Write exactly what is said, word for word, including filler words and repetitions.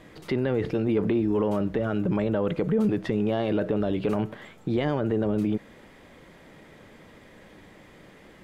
சின்ன வயசுலேருந்து எப்படி இவ்வளோ வந்து அந்த மைண்ட் அவருக்கு எப்படி வந்துச்சு, ஏன் எல்லாத்தையும் வந்து அழிக்கணும், ஏன் வந்து இந்த வந்து